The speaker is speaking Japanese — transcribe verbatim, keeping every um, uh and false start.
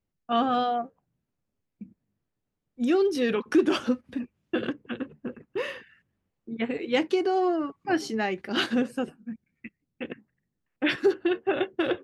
ああ。よんじゅうろくど。ややけどはしないか。さすがに。